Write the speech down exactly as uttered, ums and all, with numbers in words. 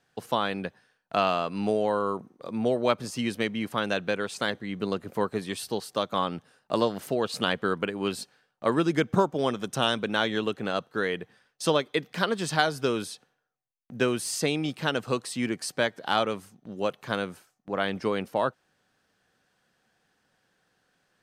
find uh, more more weapons to use. Maybe you find that better sniper you've been looking for because you're still stuck on a level four sniper, but it was a really good purple one at the time, but now you're looking to upgrade. So like it kind of just has those those samey kind of hooks you'd expect out of what kind of what I enjoy in Far Cry.